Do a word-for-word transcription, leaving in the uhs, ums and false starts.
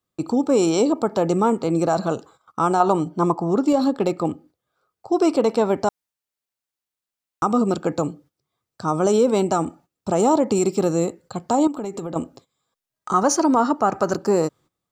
கூபையை ஏகப்பட்ட டிமாண்ட் என்கிறார்கள். ஆனாலும் நமக்கு உறுதியாக கிடைக்கும். கூபை கிடைக்காவிட்டால் ஞாபகம் இருக்கட்டும். கவலையே வேண்டாம். ப்ரையாரிட்டி இருக்கிறது. கட்டாயம் கிடைத்துவிடும். அவசரமாக பார்ப்பதற்கு